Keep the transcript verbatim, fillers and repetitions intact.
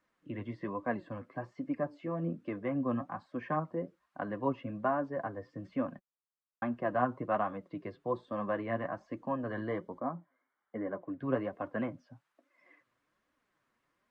I registri vocali sono classificazioni che vengono associate alle voci in base all'estensione, anche ad altri parametri che possono variare a seconda dell'epoca e della cultura di appartenenza.